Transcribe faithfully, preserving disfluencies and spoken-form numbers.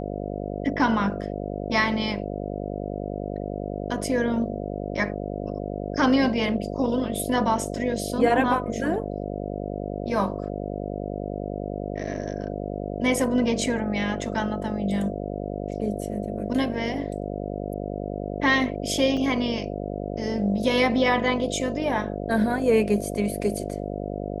Tıkamak. Yani atıyorum ya, kanıyor diyelim ki kolun üstüne bastırıyorsun. Ne Yara yapmış bandı. oluyorsun? Yok. Ee, neyse bunu geçiyorum ya. Çok anlatamayacağım. Geç hadi Bu ne bakayım. be? Ha şey hani e, yaya bir yerden geçiyordu ya. Aha, yaya geçidi, üst geçit.